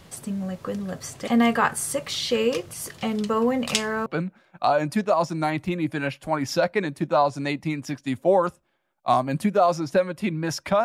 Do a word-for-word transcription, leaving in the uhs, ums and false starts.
liquid lipstick, and I got six shades and bow and arrow. Uh, in two thousand nineteen, he finished twenty-second. In two thousand eighteen, sixty-fourth. Um, in two thousand seventeen, Miss Cut.